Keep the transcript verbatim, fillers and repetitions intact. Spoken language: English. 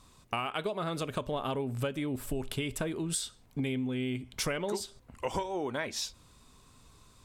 Uh, I got my hands on a couple of Arrow Video four K titles, namely Tremors. Cool. Oh, nice.